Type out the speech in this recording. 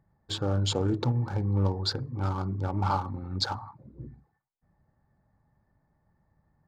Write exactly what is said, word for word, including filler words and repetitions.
上水東慶路食晏飲下午茶